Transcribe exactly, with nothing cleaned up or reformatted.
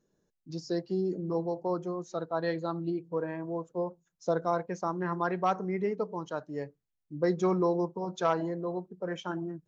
जिससे कि लोगों को जो सरकारी एग्जाम लीक हो रहे हैं वो उसको सरकार के सामने, हमारी बात मीडिया ही तो पहुंचाती है भाई, जो लोगों को चाहिए, लोगों की परेशानियां।